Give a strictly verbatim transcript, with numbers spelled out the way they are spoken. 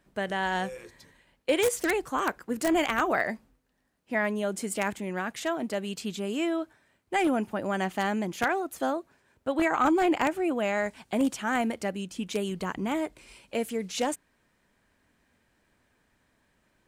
But uh, it is three o'clock. We've done an hour here on Yield Tuesday Afternoon Rock Show on W T J U, ninety-one point one F M in Charlottesville. But we are online everywhere, anytime at W T J U dot net. If you're just